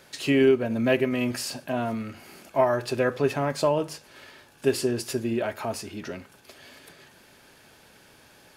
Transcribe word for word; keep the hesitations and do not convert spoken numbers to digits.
Cube and the Megaminx um, are to their platonic solids. This is to the icosahedron.